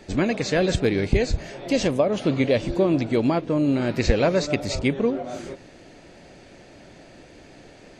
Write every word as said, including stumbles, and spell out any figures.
Και σε άλλες περιοχές και σε βάρος των κυριαρχικών δικαιωμάτων της Ελλάδας και της Κύπρου.